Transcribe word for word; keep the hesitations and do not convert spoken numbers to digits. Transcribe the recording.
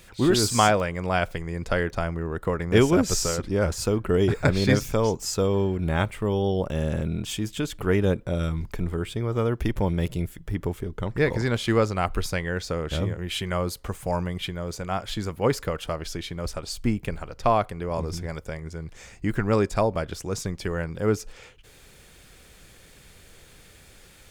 We she were was, smiling and laughing the entire time we were recording this it was, episode. Yeah, so great. I mean, it felt so natural, and she's just great at um, conversing with other people and making f- people feel comfortable. Yeah, because, you know, she was an opera singer, so yep. she you know, she knows performing. She knows, and not, she's a voice coach, so obviously she knows how to speak and how to talk and do all mm-hmm. those kind of things. And you can really tell by just listening to her. And it was...